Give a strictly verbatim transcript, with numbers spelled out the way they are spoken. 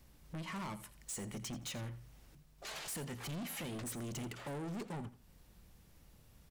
"We have," said the teacher. So the three friends laid out all the old